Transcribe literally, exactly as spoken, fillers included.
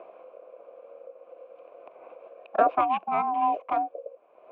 Алфавит на английском.